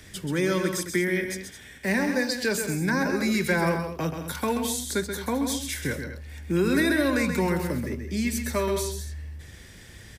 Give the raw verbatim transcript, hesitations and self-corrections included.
real experience. And let's just not leave out a coast-to-coast trip. Literally going from the East Coast